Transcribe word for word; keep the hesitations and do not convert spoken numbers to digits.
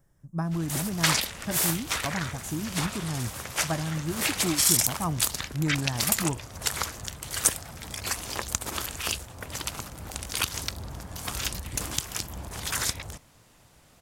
ba mươi bốn mươi năm, thậm chí có bằng thạc sĩ đứng trên ngành và đang giữ chức vụ trưởng phó phòng nhưng lại bắt buộc.